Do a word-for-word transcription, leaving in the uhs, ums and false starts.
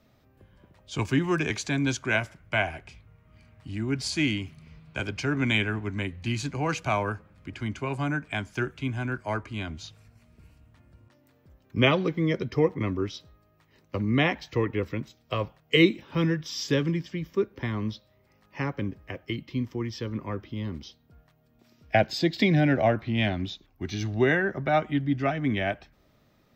So if we were to extend this graph back, you would see that the turbinator would make decent horsepower between twelve hundred and thirteen hundred R P Ms. Now looking at the torque numbers, the max torque difference of eight hundred seventy-three foot-pounds happened at eighteen forty-seven R P Ms. At sixteen hundred R P Ms, which is where about you'd be driving at,